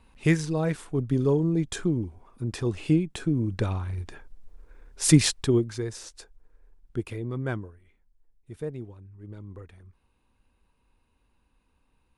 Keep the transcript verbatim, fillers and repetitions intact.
His life would be lonely too, until he too died, ceased to exist, became a memory, if anyone remembered him.